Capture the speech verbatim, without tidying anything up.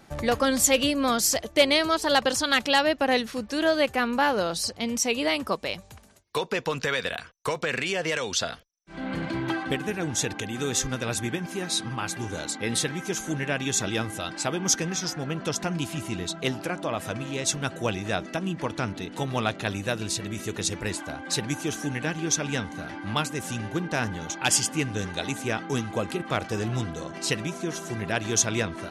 Lo conseguimos. Tenemos a la persona clave para el futuro de Cambados. Enseguida en COPE. COPE Pontevedra. COPE Ría de Arousa. Perder a un ser querido es una de las vivencias más duras. En Servicios Funerarios Alianza sabemos que en esos momentos tan difíciles el trato a la familia es una cualidad tan importante como la calidad del servicio que se presta. Servicios Funerarios Alianza, más de cincuenta años asistiendo en Galicia o en cualquier parte del mundo. Servicios Funerarios Alianza.